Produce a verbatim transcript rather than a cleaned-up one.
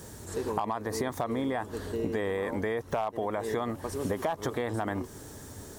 a más de cien familias de, de esta población de Cacho, que es lamentable.